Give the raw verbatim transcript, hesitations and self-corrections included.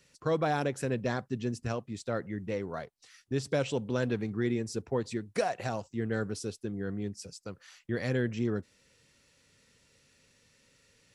probiotics and adaptogens to help you start your day right. This special blend of ingredients supports your gut health, your nervous system, your immune system, your energy,